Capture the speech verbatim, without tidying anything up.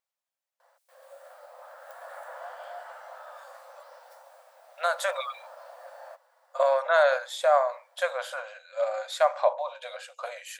那这个哦，那像这个是呃，像跑步的这个是可以需